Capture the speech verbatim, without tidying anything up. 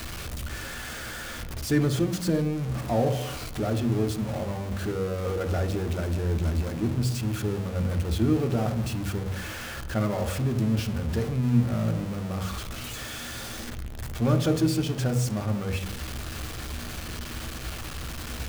zehn bis fünfzehn auch gleiche Größenordnung oder gleiche, gleiche, gleiche Ergebnistiefe, eine etwas höhere Datentiefe, kann aber auch viele Dinge schon entdecken, die man macht. Wenn man statistische Tests machen möchte,